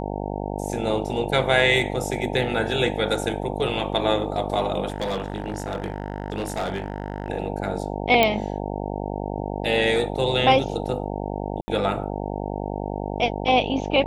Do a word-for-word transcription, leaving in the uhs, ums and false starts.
Senão tu nunca vai conseguir terminar de ler, que vai estar sempre procurando a palavra, a palavra, as palavras que não sabe. Tu não sabe, né, no caso. É. É, eu tô lendo... Mas... Eu tô... Diga lá. É, é isso que eu ia